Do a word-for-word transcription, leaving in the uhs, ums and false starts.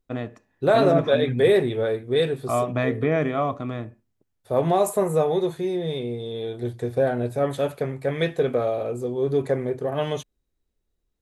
بنات. لا ده فلازم بقى يخليهم. اجباري، بقى اجباري في اه بقى الثانويه. اجباري اه كمان. فهم اصلا زودوا فيه الارتفاع، يعني الارتفاع مش عارف كم كم متر، بقى زودوا كم متر، واحنا